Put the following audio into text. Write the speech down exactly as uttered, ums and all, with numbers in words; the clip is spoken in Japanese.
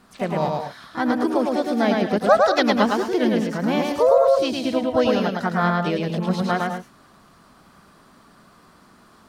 でもあの雲一つないというか、ちょっとでもバスってるんですかね。少し白っぽいようなかなっていう気もします。